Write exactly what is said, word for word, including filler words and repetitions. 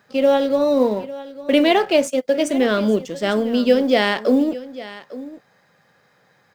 Quiero algo, primero que siento que se me va mucho, o sea, un millón ya, un